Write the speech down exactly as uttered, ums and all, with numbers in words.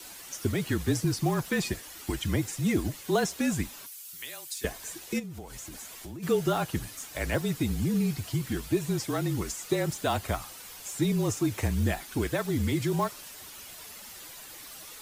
to make your business more efficient, which makes you less busy. Mail checks, invoices, legal documents, and everything you need to keep your business running with Stamps dot com. Seamlessly connect with every major market.